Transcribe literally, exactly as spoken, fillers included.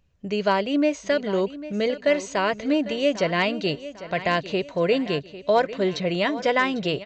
दिवाली में सब लोग मिलकर साथ में दिए जलाएंगे, पटाखे फोड़ेंगे और फुलझड़ियाँ जलाएंगे।